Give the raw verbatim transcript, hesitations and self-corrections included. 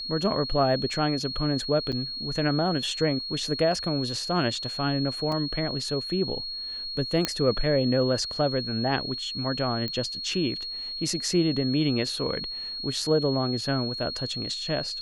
Mordaunt replied by trying his opponent's weapon with an amount of strength which the Gascon was astonished to find in a form apparently so feeble. But thanks to a parry no less clever than that which Mordaunt had just achieved, he succeeded in meeting his sword, which slid along his own without touching his chest.